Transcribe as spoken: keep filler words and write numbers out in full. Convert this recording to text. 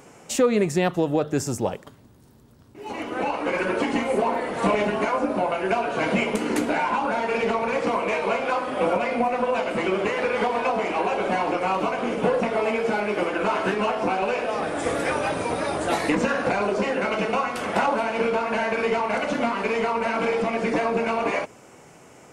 I'll show you an example of what this is like. Yes, sir. Title is here. How much you mind? How high did it go? How much you mind? Did it go down? Did it twenty-six thousand dollars?